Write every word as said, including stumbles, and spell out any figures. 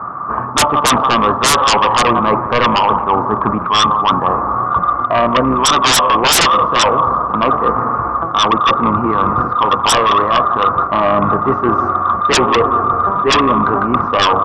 not just understand those versatile, but how do we make better molecules that could be drugs one day. And when you want to go up a lot of the cells to make it, uh, we put them in here, and this is called a bioreactor, and this is filled with billions of yeast cells